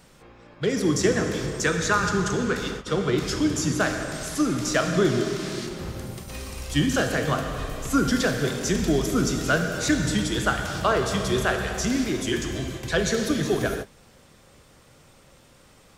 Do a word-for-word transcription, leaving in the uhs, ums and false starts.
每组前两名将杀出重围，成为春季赛四强队伍。决赛赛段，四支战队经过四进三、圣区决赛、爱区决赛的激烈角逐，产生最后两。